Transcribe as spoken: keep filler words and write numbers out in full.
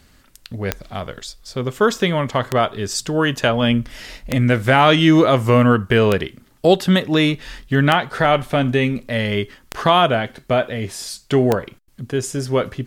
with others. So the first thing I want to talk about is storytelling and the value of vulnerability. Ultimately, you're not crowdfunding a product, but a story. This is what people